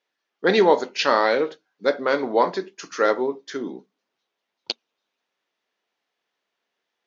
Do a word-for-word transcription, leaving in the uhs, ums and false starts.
When he was a child, that man wanted to travel too.